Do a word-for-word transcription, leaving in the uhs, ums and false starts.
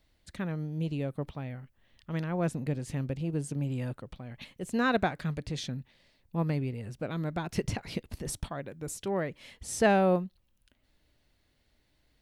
It's kind of a mediocre player. I mean, I wasn't good as him, but he was a mediocre player. It's not about competition. Well, maybe it is, but I'm about to tell you this part of the story. So